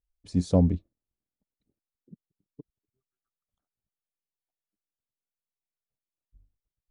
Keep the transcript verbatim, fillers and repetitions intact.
apocalipsis zombie.